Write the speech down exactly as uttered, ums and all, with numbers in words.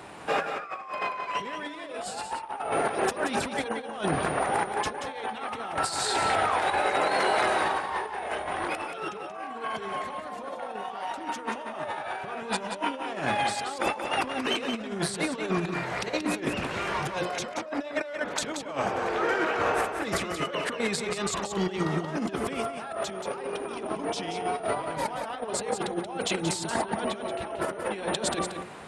Here he is, thirty-three and one, twenty-eight knockouts. Adorned with the colorful accoutrement from his homeland, South Auckland in New Zealand, David, the Terminator Tua. thirty-three victories against only one defeat to Ike Iwabuchi. In a fight I was able to watch in Sacramento, California, just a